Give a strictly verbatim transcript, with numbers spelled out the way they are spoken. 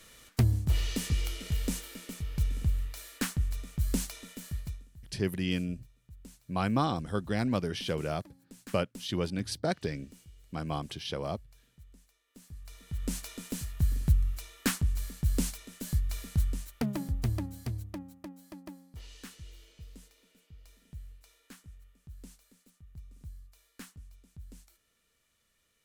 Activity in my mom. Her grandmother showed up, but she wasn't expecting my mom to show up.